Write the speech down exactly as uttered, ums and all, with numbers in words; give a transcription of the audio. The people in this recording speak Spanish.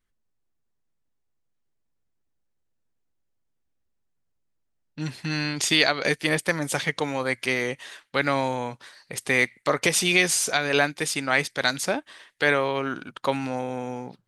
Ujú, sí, a- eh, tiene este mensaje como de que, bueno, este, ¿por qué sigues adelante si no hay esperanza? Pero l- como